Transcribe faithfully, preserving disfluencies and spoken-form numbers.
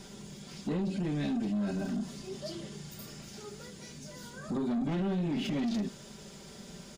ఏం ప్రియమైన బిడ్డలారా, ఒక గంభీరమైన విషయం ఏంటంటే